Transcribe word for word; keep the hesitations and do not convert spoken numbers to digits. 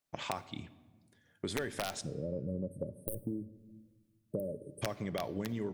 hockey. It was very fascinating. I don't know enough about hockey, but talking about when you were